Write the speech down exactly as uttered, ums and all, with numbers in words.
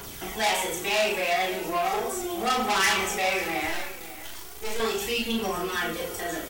Unless it's very rare in the world. Worldwide, it's very rare. There's only three people online that does it.